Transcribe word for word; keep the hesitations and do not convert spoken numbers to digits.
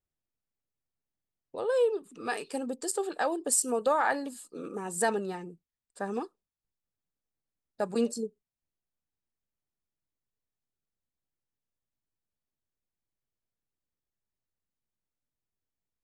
والله ما كانوا بيتصلوا في الاول، بس الموضوع قل في- مع الزمن يعني. فاهمه. طب وانتي؟